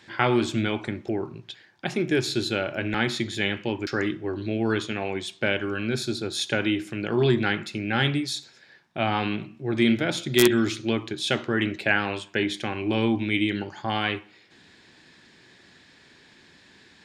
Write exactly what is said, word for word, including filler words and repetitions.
How is milk important? I think this is a, a nice example of a trait where more isn't always better, and this is a study from the early nineteen nineties um, where the investigators looked at separating cows based on low, medium, or high